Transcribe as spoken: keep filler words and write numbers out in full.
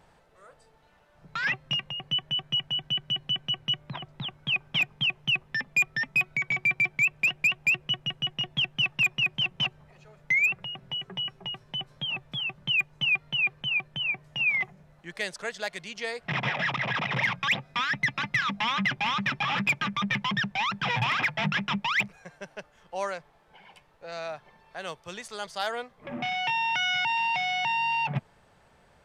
Bird. You can scratch like a D J. Or a, uh, I don't know, police alarm siren.